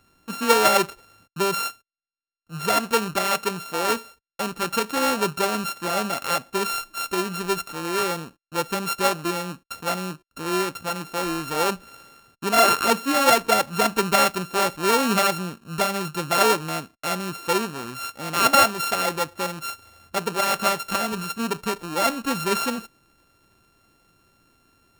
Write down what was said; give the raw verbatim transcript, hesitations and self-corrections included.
I feel like this jumping back and forth, in particular with Braun Strowman at this stage of his career and with him still being twenty-three or twenty-four years old, you know, I feel like that jumping back and forth really hasn't done his development any favors. And I'm on the side that thinks that the Blackhawks kind of just need to pick one position